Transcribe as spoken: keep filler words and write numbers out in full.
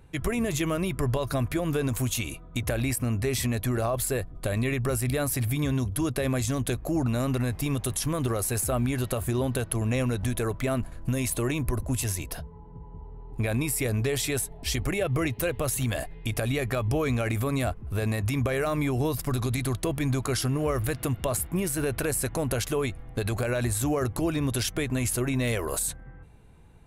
Shqipëri në Gjermani përballë kampionëve në fuqi. Italisë në ndeshjen e tyre hapse, trajneri brazilian Silvinho nuk duhet ta imagjinonte kurrë në ëndrrën e tij më të çmendura se sa mirë do ta fillonte turneun e dytë europian në historinë për kuqezit. Nga nisja e ndeshjes, Shqipëria bëri tre pasime. Italia gaboi nga rivënia dhe Nedim Bajrami u hodh për të goditur topin duke shënuar vetëm pas njëzet e tre sekonda shloj dhe duke realizuar golin më të shpejt në historinë e Euros.